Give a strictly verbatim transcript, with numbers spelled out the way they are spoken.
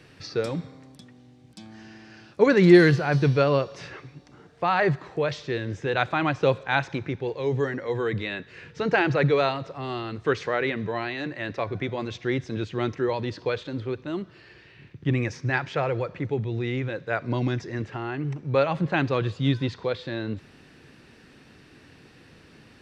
So, over the years, I've developed five questions that I find myself asking people over and over again. Sometimes I go out on First Friday in Bryan and talk with people on the streets and just run through all these questions with them, getting a snapshot of what people believe at that moment in time. But oftentimes I'll just use these questions